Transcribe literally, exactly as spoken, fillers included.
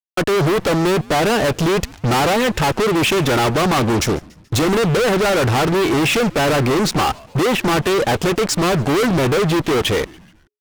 માટે હું તમને પેરા એથ્લીટ નારાયણ ઠાકુર વિશે જણાવવા માંગુ છું, જેમણે બે હજાર અઢારની એશિયન પેરા ગેમ્સમાં દેશ માટે એથ્લેટિક્સમાં ગોલ્ડ મેડલ જીત્યો છે.